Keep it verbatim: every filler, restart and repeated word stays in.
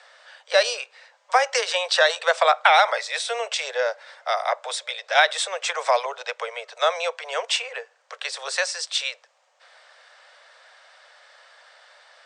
E aí, vai ter gente aí que vai falar, ah, mas isso não tira a, a possibilidade, isso não tira o valor do depoimento. Na minha opinião, tira. Porque se você assistir